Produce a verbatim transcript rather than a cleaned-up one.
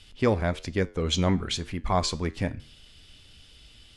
he'll have to get those numbers if he possibly can.